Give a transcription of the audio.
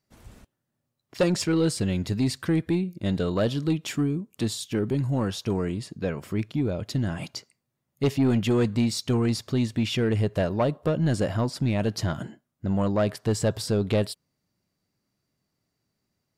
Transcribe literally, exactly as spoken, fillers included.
Thanks for listening to these creepy and allegedly true disturbing horror stories that'll freak you out tonight. If you enjoyed these stories, please be sure to hit that like button as it helps me out a ton. The more likes this episode gets,